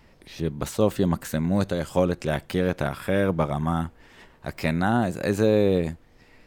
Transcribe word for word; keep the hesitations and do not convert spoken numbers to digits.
שבסוף ימקסמו את היכולת להכיר את האחר ברמה הכנה, איזה,